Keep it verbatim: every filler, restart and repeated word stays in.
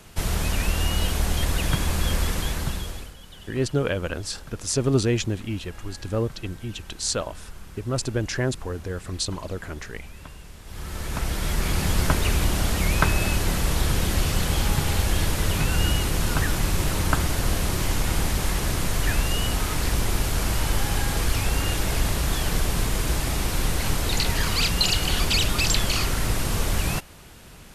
There is no evidence that the civilization of Egypt was developed in Egypt itself. It must have been transported there from some other country.